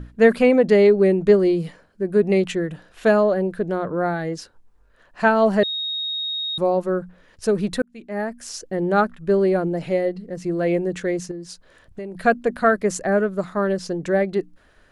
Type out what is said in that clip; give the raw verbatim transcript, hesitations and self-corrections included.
There came a day when Billy, the good-natured, fell and could not rise. Hal had a revolver, so he took the axe and knocked Billy on the head as he lay in the traces, then cut the carcass out of the harness and dragged it